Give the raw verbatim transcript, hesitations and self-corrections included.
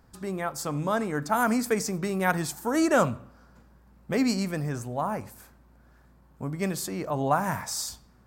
being out some money or time. He's facing being out his freedom, maybe even his life. We begin to see, alas,